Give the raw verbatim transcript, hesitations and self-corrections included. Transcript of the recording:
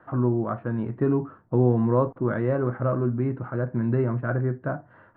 له عشان يقتله هو ومراته وعياله ويحرق له البيت وحاجات من دي ومش عارف ايه بتاع.